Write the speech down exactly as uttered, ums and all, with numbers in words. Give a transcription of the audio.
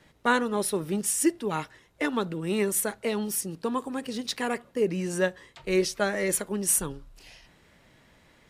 Para o nosso ouvinte situar, é uma doença, é um sintoma? Como é que a gente caracteriza esta, essa condição?